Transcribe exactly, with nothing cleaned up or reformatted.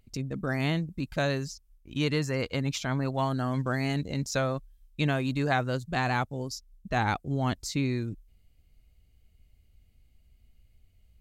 the brand because it is a, an extremely well-known brand. And so, you know, you do have those bad apples that want to